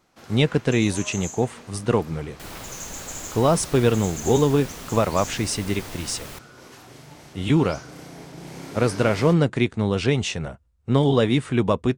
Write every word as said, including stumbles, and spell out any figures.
Некоторые из учеников вздрогнули. Класс повернул головы к ворвавшейся директрисе. «Юра!» — раздраженно крикнула женщина, но, уловив любопытный